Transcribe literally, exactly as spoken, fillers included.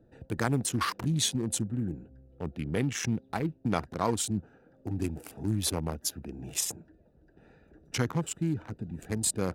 begannen zu sprießen und zu blühen, und die Menschen eilten nach draußen, um den Frühsommer zu genießen. Tschaikowski hatte die Fenster